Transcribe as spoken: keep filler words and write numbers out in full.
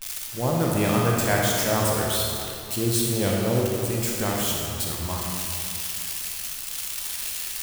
One of the unattached travelers gives me a note of introduction to Amma.